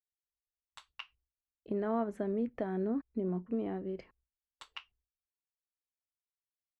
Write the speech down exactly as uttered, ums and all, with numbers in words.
ina wabuzamu itaano ni makumi abiri.